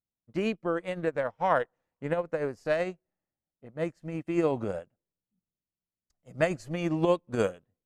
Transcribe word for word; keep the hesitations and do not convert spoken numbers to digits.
deeper into their heart, you know what they would say? It makes me feel good. It makes me look good.